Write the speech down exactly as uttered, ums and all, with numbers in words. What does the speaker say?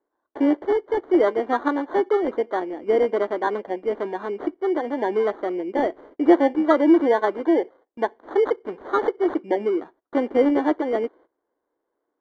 그 콜텍스역에서 하는 활동이 있을 거 아니야. 예를 들어서 나는 거기에서 뭐 한 십 분 정도 머물렀었는데 이제 거기가 너무 좋아가지고 막 삼십 분, 사십 분씩 머물러. 그럼 개인의 활동량이